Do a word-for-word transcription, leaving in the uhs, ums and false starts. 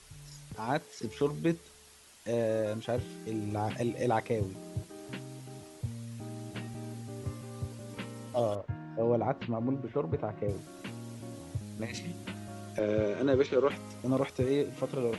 عدس بشوربة آه مش عارف الع... ال- العكاوي. اه، هو العدس معمول بشوربة عكاوي. ماشي. آه انا يا باشا رحت انا رحت ايه الفترة اللي